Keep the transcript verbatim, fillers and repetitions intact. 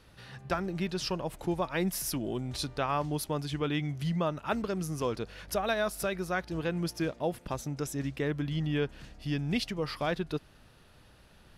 dann geht es schon auf Kurve eins zu und da muss man sich überlegen, wie man anbremsen sollte. Zuallererst sei gesagt, im Rennen müsst ihr aufpassen, dass ihr die gelbe Linie hier nicht überschreitet.